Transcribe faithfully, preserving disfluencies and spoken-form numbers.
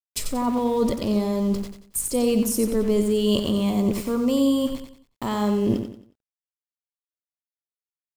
traveled and stayed super busy. And for me, um,